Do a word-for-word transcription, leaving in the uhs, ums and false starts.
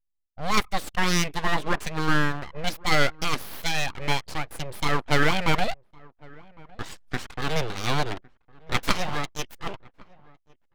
Left of screen to those watching along, Mister S C matrix himself a remedy. Just call him Harry. I tell you what, it's